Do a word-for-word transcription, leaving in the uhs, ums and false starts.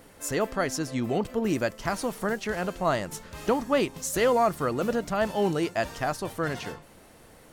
Sale prices you won't believe at Castle Furniture and Appliance. Don't wait, sale on for a limited time only at Castle Furniture.